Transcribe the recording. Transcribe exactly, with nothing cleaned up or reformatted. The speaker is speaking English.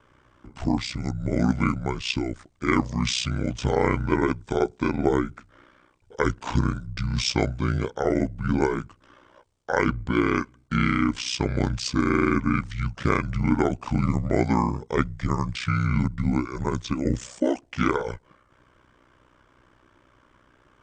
a person who would motivate myself every single time that I thought that, like, I couldn't do something. I would be like, I bet if someone said, if you can't do it, I'll kill your mother, I guarantee you'll do it. And I'd say, oh, fuck yeah.